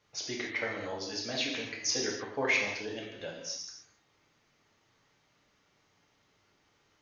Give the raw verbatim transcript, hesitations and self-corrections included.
speaker terminals is measured and considered proportional to the impedance.